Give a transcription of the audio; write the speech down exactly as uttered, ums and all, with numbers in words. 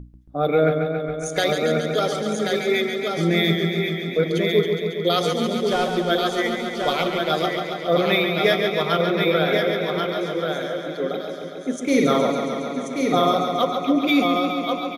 और sky classroom के लिए हमने बच्चों को क्लासरूम की चार दीवारों से बाहर निकाला और उन्हें इंडिया के बाहर नहीं इंडिया के बाहर जोड़ा। इसके अलावा इसके अलावा अब क्योंकि अब